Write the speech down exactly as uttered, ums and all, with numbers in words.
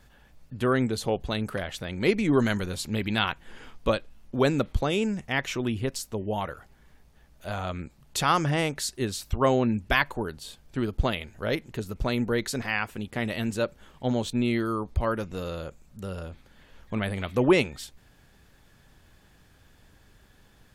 during this whole plane crash thing. Maybe you remember this, maybe not. But when the plane actually hits the water, um, Tom Hanks is thrown backwards through the plane, right? Because the plane breaks in half, and he kind of ends up almost near part of the, the, what am I thinking of? The wings.